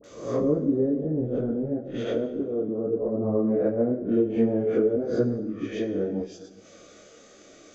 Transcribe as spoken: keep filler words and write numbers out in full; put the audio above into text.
دیگری که نگرانی حقیقت وارد آنها می‌دهد لژیونر شدن سن بیشتری نیست.